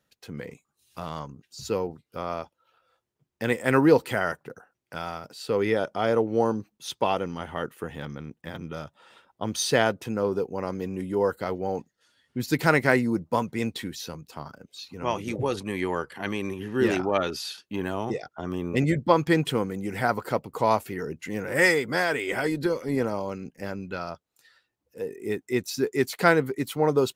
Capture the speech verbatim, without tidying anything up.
to me. Um, so, uh, and a, and a real character. Uh, so yeah, I had a warm spot in my heart for him, and and uh, I'm sad to know that when I'm in New York, I won't. He was the kind of guy you would bump into sometimes, you know. Well, he was New York. I mean, he really yeah. was, you know. Yeah. I mean, and you'd bump into him, and you'd have a cup of coffee, or you know, hey, Matty, how you doing? You know, and and uh, it it's it's kind of it's one of those